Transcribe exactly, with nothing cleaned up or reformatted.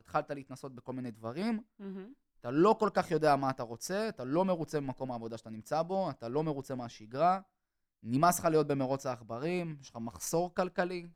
התחלת להתנסות בכל מיני דברים, אתה לא כל כך יודע מה אתה רוצה, אתה לא מרוצה במקום העבודה שאתה נמצא בו, אתה לא מרוצה מהשגרה, נמאס לך להיות במרוץ העכברים, יש לך מחסור כלכלי,